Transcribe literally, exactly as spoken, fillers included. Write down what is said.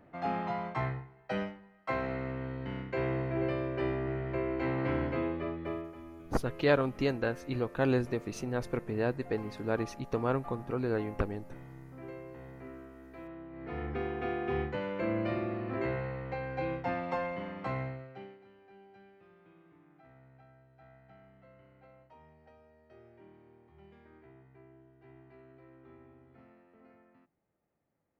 Saquearon tiendas y locales de oficinas propiedad de peninsulares y tomaron control del ayuntamiento.